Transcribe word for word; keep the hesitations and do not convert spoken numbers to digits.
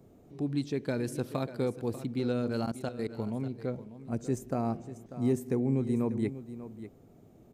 publice care să facă posibilă relansarea economică. Acesta este unul din obiective.